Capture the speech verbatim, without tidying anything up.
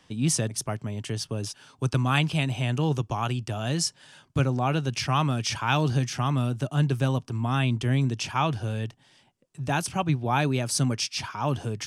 that you said sparked my interest was what the mind can't handle, the body does. But a lot of the trauma, childhood trauma, the undeveloped mind during the childhood, that's probably why we have so much childhood